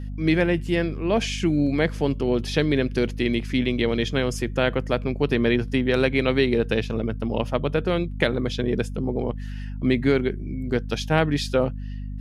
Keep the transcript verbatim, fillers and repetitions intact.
mivel egy ilyen lassú, megfontolt, semmi nem történik feelingje van, és nagyon szép tájakat látunk, volt egy meditatív jellegén, a végére teljesen lementem alfába, tehát olyan kellemesen éreztem magam, amíg görgött a stáblista,